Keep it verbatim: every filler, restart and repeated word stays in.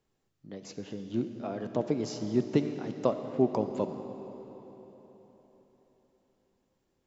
Next question. You uh, the topic is you think I thought who confirm.